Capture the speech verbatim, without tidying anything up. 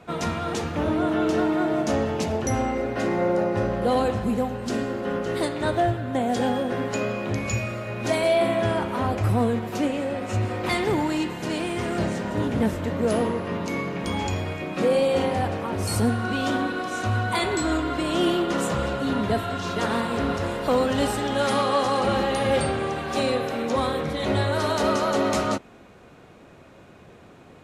Lord, we don't need another meadow. There are cornfields and wheat fields enough to grow. There are sunbeams and moonbeams enough to shine. Oh, listen, Lord, if you want to know.